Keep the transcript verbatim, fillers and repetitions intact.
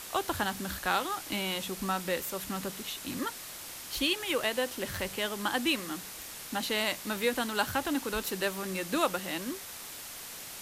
עוד תחנת מחקר שהוקמה בסוף שנות התשעים, שהיא מיועדת לחקר מאדים, מה שמביא אותנו לאחת הנקודות שדבון ידוע בהן,